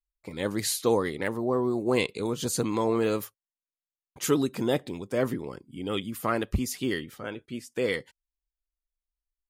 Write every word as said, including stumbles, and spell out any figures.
and every story and everywhere we went, it was just a moment of truly connecting with everyone. You know, you find a piece here, you find a piece there.